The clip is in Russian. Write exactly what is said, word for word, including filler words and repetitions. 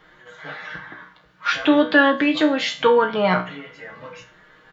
Что, ты обиделась, что ли?